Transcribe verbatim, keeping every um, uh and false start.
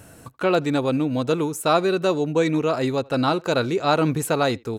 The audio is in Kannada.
ಮಕ್ಕಳ ದಿನವನ್ನು ಮೊದಲು ಸಾವಿರದ ಒಂಬೈನೂರ ಐವತ್ತ ನಾಲ್ಕರಲ್ಲಿ ಆರಂಭಿಸಲಾಯಿತು.